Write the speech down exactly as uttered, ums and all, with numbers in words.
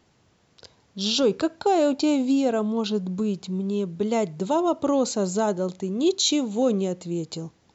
джой какая у тебя вера может быть мне блядь два вопроса задал ты ничего не ответил